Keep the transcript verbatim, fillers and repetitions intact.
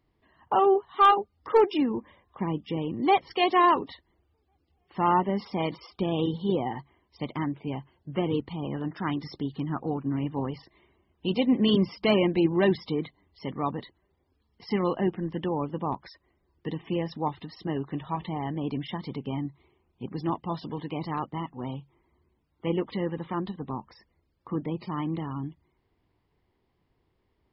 "Oh, how could you?" cried Jane. "Let's get out." "Father said stay here," said Anthea, very pale and trying to speak in her ordinary voice. "He didn't mean stay and be roasted," said Robert. Cyril opened the door of the box, but a fierce waft of smoke and hot air made him shut it again. It was not possible to get out that way. They looked over the front of the box. Could they climb down?